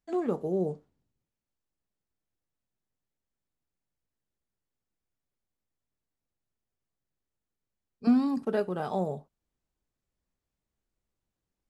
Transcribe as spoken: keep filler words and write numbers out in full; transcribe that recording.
해놓으려고. 음, 그래, 그래. 어.